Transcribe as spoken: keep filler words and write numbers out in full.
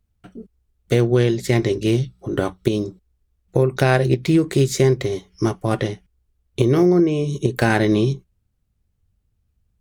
pe wel centegi odok piny. Pol kare gitiyo ki cente mapote. Inongo ni i kare ni